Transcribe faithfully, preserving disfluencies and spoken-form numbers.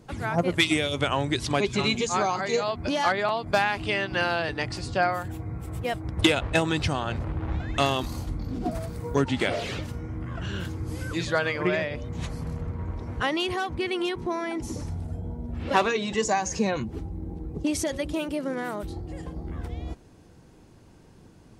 I have a video of it. I won't get somebody. Wait, did he just rock are, are it? Yeah. Are y'all back in uh, Nexus Tower? Yep. Yeah, Elmentron. Um, where'd you go? He's running away. I need help getting you points. How about you just ask him? He said they can't give him out.